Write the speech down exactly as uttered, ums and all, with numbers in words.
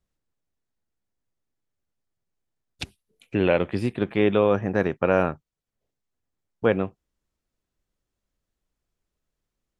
Claro que sí, creo que lo agendaré para, bueno,